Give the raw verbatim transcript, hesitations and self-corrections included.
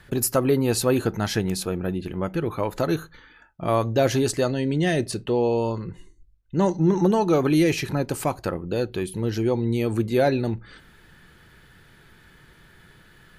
представление своих отношений с своим родителем, во-первых. А во-вторых, даже если оно и меняется, то ну, много влияющих на это факторов. Да? То есть мы живем не в идеальном